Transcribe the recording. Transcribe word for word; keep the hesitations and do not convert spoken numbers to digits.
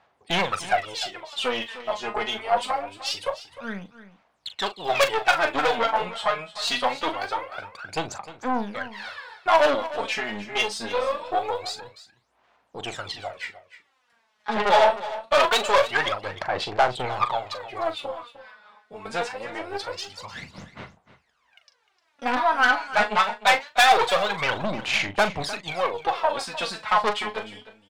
因为我们是财经系的嘛，所以老师就规定你要穿西装。嗯嗯。就我们也当然就认为，哦，穿西装对我们来讲很很正常。嗯。对。然后我去面试国文公司，我就穿西装去。结果呃跟主管其实聊得很开心，但是呢他跟我讲一句话说，我们这个产业没有人穿西装。然后呢？然后哎，当然我最后就没有录取，但不是因为我不好，而是就是他会觉得你